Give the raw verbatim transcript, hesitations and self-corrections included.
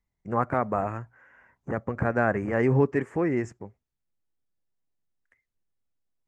E não acabava. E a pancadaria. Aí o roteiro foi esse, pô.